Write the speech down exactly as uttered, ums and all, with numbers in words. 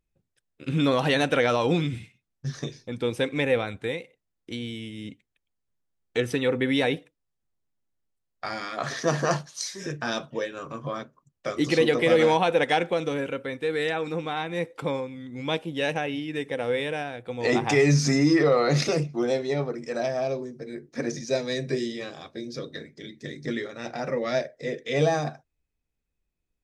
no nos hayan entregado aún. Entonces me levanté y el señor vivía ahí Ah, ah, bueno, no joda, y tanto creyó susto que lo íbamos a para... atracar cuando de repente ve a unos manes con un maquillaje ahí de calavera, como, Es que ajá. sí, fue miedo porque era Halloween pre- precisamente y ah, pensó que, que, que, que le iban a, a robar él, él a,